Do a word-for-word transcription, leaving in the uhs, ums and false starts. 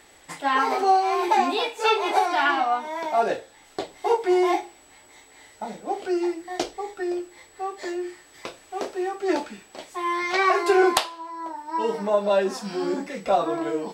Stavo. Niet zitten stouwen. Allee. Hoppie. Allee, hoppie. Hoppie. Hoppie. Hoppie, hoppie, hoppie. En terug. Och, mama is moeilijk. Ik kan hem wel.